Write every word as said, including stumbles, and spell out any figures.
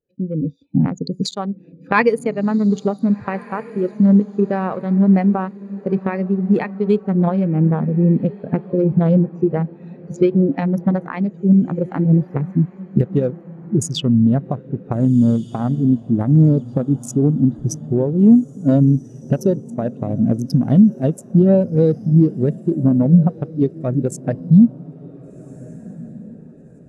wir nicht. Ja, also das ist schon, die Frage ist ja, wenn man so einen geschlossenen Preis hat, wie jetzt nur Mitglieder oder nur Member, ist ja die Frage, wie, wie akquiriert man neue Member oder wie akquiriert neue Mitglieder. Deswegen äh, muss man das eine tun, aber das andere nicht lassen. Ihr habt ja, ist es schon mehrfach gefallen, eine wahnsinnig lange Tradition und Historie. Ähm, dazu hätte ich zwei Fragen. Also zum einen, als ihr äh, die Rechte übernommen habt, habt ihr quasi das Archiv